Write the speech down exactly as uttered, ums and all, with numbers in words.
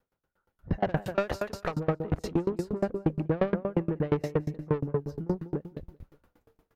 Her efforts to promote its use were ignored in the nascent women's movement.